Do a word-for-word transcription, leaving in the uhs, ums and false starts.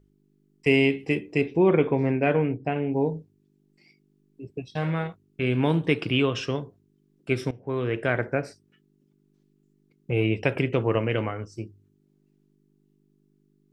Te, te, te puedo recomendar un tango que se llama eh, Monte Criollo, que es un juego de cartas, eh, y está escrito por Homero Mansi.